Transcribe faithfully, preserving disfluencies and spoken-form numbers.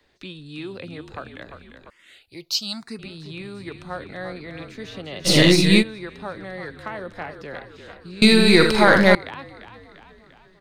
be you and your partner. Your team could be you, your partner, your nutritionist, you, your partner, your chiropractor, you, your partner.